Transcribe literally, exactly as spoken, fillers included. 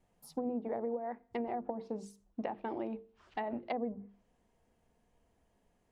We need you everywhere, and the Air Force is definitely, and every